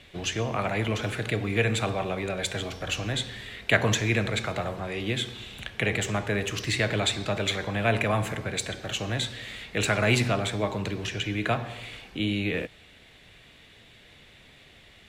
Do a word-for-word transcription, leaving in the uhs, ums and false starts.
Agrair-los el fet que volgueren salvar la vida d'aquestes dues persones, que aconseguiren rescatar a una d'elles. Crec que és un acte de justícia que la ciutat els reconega el que van fer per aquestes persones, els agraïsca la seva contribució cívica i